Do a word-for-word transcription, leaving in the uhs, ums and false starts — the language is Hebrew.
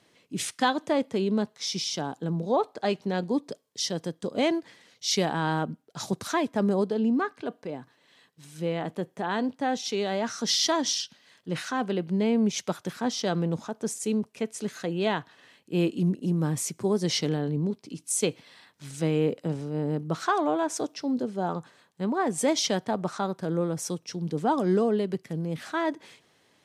הפקרת את האמא הקשישה, למרות ההתנהגות שאתה טוען שאחותך הייתה מאוד אלימה כלפיה, ואתה טענת שהיה חשש לך ולבני משפחתך שהמנוחה תשים קץ לחייה, עם, עם הסיפור הזה של האלימות יצא, ו, ובחר לא לעשות שום דבר. ואמרה, זה שאתה בחרת לא לעשות שום דבר, לא עולה בקנה אחד,